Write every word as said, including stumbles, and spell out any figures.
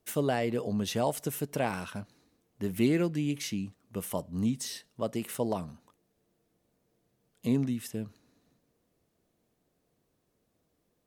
verleiden om mezelf te vertragen. De wereld die ik zie bevat niets wat ik verlang. In liefde.